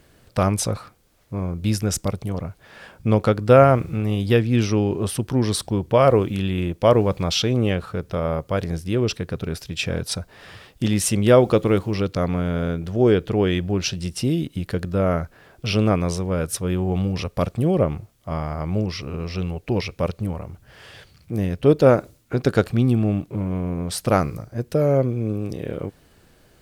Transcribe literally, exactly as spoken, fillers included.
танцах бизнес-партнера. Но когда я вижу супружескую пару или пару в отношениях, это парень с девушкой, которые встречаются, или семья, у которых уже там двое, трое и больше детей, и когда жена называет своего мужа партнером, а муж жену тоже партнером, то это, это как минимум странно. Это